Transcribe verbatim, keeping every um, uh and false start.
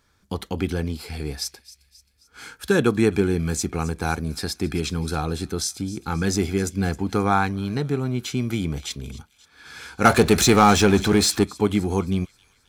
od obydlených hvězd. V té době byly meziplanetární cesty běžnou záležitostí a mezihvězdné putování nebylo ničím výjimečným. Rakety přivážely turisty k podivuhodným